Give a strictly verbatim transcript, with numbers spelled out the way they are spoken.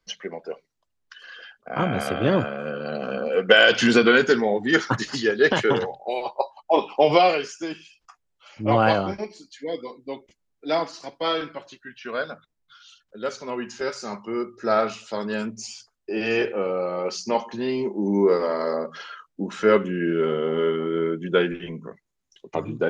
supplémentaires. Ah, bah, c'est bien. Euh, bah, tu nous as donné tellement envie d'y aller qu'on on, on va rester. Alors, ouais, par ouais. contre, tu vois, donc, donc là, on ne sera pas une partie culturelle. Là, ce qu'on a envie de faire, c'est un peu plage, farniente et euh, snorkeling ou, euh, ou faire du, euh, du diving, quoi. Enfin, du